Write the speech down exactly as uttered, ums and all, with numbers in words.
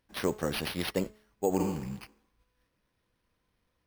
natural process. You just think, what would it mean?